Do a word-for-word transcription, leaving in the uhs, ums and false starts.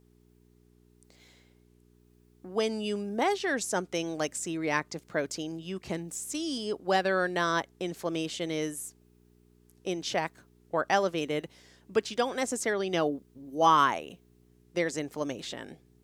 When you measure something like C-reactive protein, you can see whether or not inflammation is in check or elevated, but you don't necessarily know why there's inflammation.